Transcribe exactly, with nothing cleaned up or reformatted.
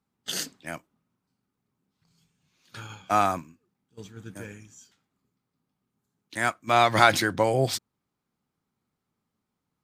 Yeah. Um, those were the yeah. days. Yep. Uh, Roger Bowles.